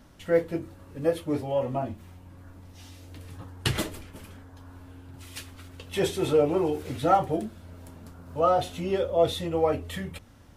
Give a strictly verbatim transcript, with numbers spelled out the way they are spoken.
extracted, and that's worth a lot of money. Just as a little example, last year I sent away two